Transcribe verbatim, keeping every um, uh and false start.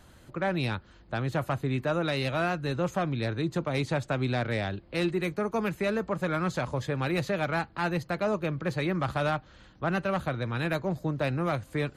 Ucrania. También se ha facilitado la llegada de dos familias de dicho país hasta Vila-real. El director comercial de Porcelanosa, José María Segarra, ha destacado que empresa y embajada van a trabajar de manera conjunta en nueva acción,